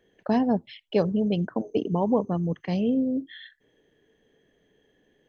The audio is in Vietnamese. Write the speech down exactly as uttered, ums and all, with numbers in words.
quá rồi, kiểu như mình không bị bó buộc vào một cái